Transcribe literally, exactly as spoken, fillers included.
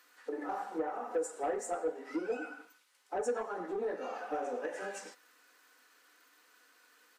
Und im achten Jahr des Reichs hat er die Bibel, als er noch ein Junge war, also rechnet,